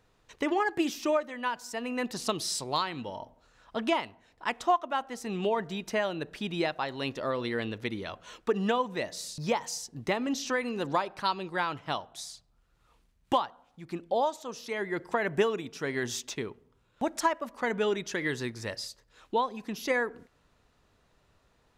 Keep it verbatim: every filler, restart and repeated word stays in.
They want to be sure they're not sending them to some slime ball. Again, I talk about this in more detail in the P D F I linked earlier in the video. But know this, yes, demonstrating the right common ground helps. But you can also share your credibility triggers too. What type of credibility triggers exist? Well, you can share